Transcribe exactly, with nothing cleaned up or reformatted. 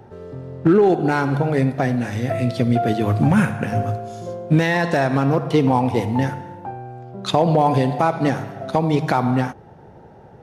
รูปนามของเองไปไหนเองจะมีประโยชน์มากนะครับแม้แต่มนุษย์ที่มองเห็นเนี่ยเขามองเห็นปั๊บเนี่ยเขามีกรรมเนี่ย